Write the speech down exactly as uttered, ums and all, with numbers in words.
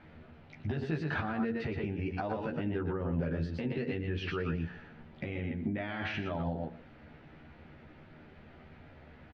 This is kind of taking the elephant in the room that is into industry and national